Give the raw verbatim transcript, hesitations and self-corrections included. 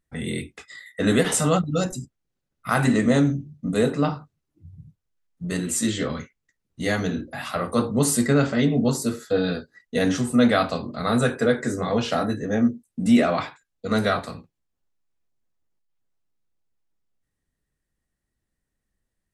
عليك. اللي بيحصل بقى دلوقتي، عادل امام بيطلع بالسي جي اي، يعمل حركات، بص كده في عينه، بص في، يعني شوف ناجي عطا الله، انا عايزك تركز مع وش عادل امام دقيقه واحده في ناجي عطا الله.